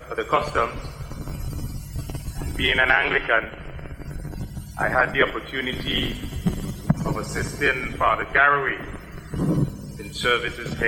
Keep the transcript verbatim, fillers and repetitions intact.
For the customs, being an Anglican, I had the opportunity of assisting Father Garraway in services here.